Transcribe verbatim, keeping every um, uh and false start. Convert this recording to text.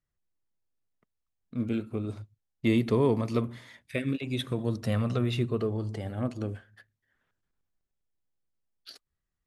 बिल्कुल। यही तो मतलब फैमिली किसको बोलते हैं, मतलब इसी को तो बोलते हैं ना मतलब।